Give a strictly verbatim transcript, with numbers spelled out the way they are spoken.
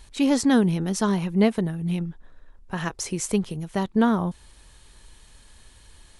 She has known him as I have never known him. Perhaps he's thinking of that now.